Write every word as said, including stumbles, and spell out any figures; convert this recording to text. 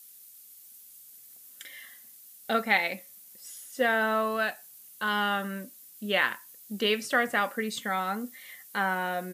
Okay, so, um, yeah, Dave starts out pretty strong. Um,